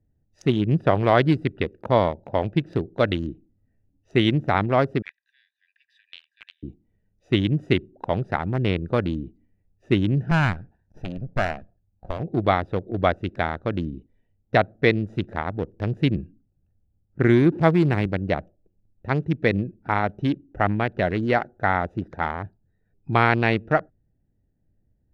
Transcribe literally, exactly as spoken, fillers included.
ศีลสองร้อยยี่สิบเจ็ดข้อของภิกษุก็ดีศีลสามร้อยสิบเอ็ดข้อของภิกษุณีก็ดีศีลสิบของสามเณรก็ดีศีลห้าศีลแปดของอุบาสกอุบาสิกาก็ดีจัดเป็นสิกขาบททั้งสิ้นหรือพระวินัยบัญญัติทั้งที่เป็นอาทิพรหมจริยกาสิกขามาในพระ